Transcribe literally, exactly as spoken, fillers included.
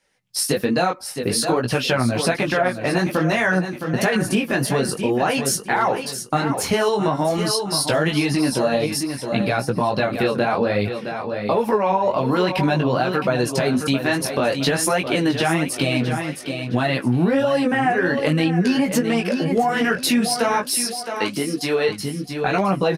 stiffened up. Stiffened they scored up, a touchdown on their second drive. And then from there, then from the there, Titans defense the was defense lights was out lights until out. Mahomes until started using his legs and got the ball downfield that way. that way. Overall, a really commendable effort by this Titans defense, but just like in the Giants game, when it really mattered and they needed to make one or two stops, they didn't do it. I don't want to blame